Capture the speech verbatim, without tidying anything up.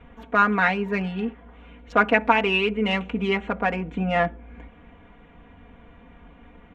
raspar mais aí. Só que a parede, né, eu queria essa paredinha